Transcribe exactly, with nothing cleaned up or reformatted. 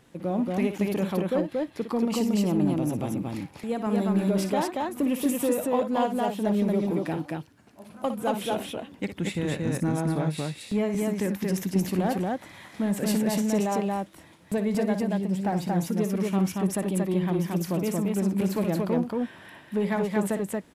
tak jak niektóre chałupy, tylko my się zmieniamy na bazowaniu. Ja mam na imię Gośka, z tym, że wszyscy od lat zawsze na mnie mówią Kulka. Od zawsze. Jak tu się znalazłaś? Ja jestem od dwudziestu pięciu lat, mając osiemnaście lat. Zawiedziona tym, że dostałam się na studia, wyruszałam z plecakiem, wyjechałam z Wrocławianką. Wyjechałam z plecak